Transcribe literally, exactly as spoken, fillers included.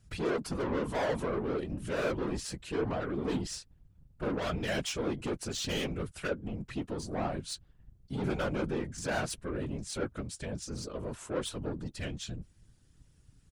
appeal to the revolver will invariably secure my release, but one naturally gets ashamed of threatening people's lives, even under the exasperating circumstances of a forcible detention.